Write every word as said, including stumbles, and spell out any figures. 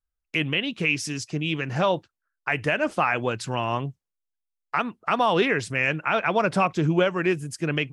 in many cases can even help identify what's wrong, I'm I'm all ears, man. I, I want to talk to whoever it is that's going to make